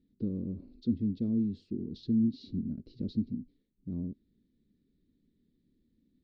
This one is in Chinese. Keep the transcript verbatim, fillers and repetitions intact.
的证券交易所申请啊，提交申请要